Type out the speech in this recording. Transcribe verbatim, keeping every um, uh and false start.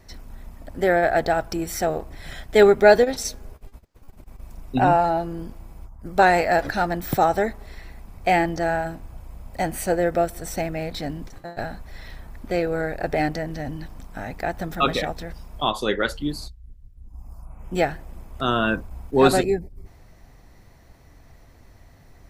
They're adoptees. So they were brothers mm-hmm. um, by a common father, and uh, and so they're both the same age, and uh, they were abandoned, and I got them from okay. a shelter. Oh, so like rescues? Yeah. Uh, what How was about it? you?